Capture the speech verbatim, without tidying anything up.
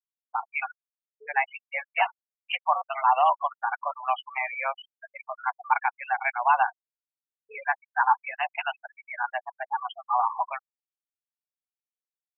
de la eficiencia y, por otro lado, contar con unos medios, es decir, con unas embarcaciones renovadas y unas instalaciones que nos permitieran desempeñar nuestro trabajo con